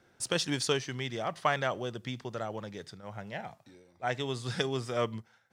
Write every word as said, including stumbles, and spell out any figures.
especially with social media, I'd find out where the people that I want to get to know hang out. Yeah. Like it was, it was, um,